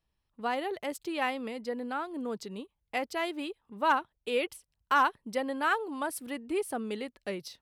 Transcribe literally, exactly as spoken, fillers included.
Viral STI. मे जननांग नोचनी, HIV. वा AIDS आ जननांग मस्वृद्धि सम्मिलित अछि।